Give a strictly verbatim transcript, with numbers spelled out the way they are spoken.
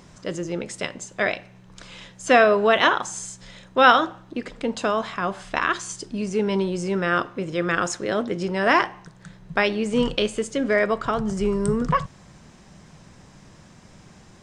Does the zoom extend? All right. So what else? Well, you can control how fast you zoom in and you zoom out with your mouse wheel. Did you know that? By using a system variable called zoom factor.